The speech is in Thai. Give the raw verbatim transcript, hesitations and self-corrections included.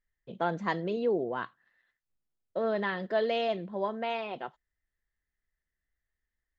ตอนฉันไม่อยู่อ่ะเออนางก็เล่นเพราะว่าแม่กับ